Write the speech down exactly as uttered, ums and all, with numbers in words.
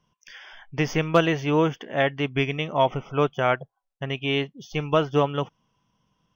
this symbol is used at the beginning of A flow chart, यानी कि symbols जो हम लोग